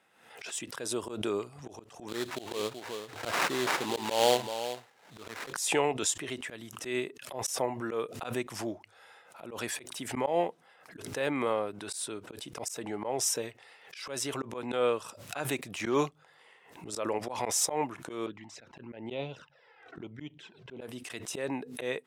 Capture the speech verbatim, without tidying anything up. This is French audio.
Je suis très heureux de vous retrouver pour, pour passer ce moment de réflexion, de spiritualité ensemble avec vous. Alors effectivement, le thème de ce petit enseignement, c'est choisir le bonheur avec Dieu. Nous allons voir ensemble que d'une certaine manière, le but de la vie chrétienne est